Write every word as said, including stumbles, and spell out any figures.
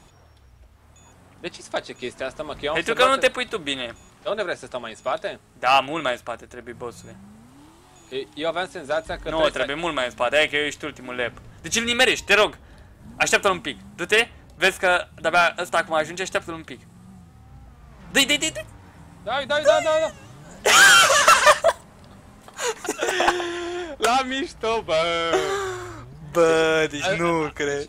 De ce se face chestia asta, mă? Că eu am Pentru că nu te pui tu bine. De unde vrei să stau, mai în spate? Da, mult mai în spate trebuie, bossule. Eu aveam senzația că... Nu, trebuie, trebuie să... mult mai în spate, aia că eu ești ultimul lap. Deci îl nimerești, te rog. Așteaptă-l un pic. Du-te, vezi că de-abia ăsta acum ajunge, așteaptă-l un pic. Dă-i, dă-i, dă-i, dă-i! Dai, dai, dai, dai, dai! La mișto, bă! Bă, deci nu cred.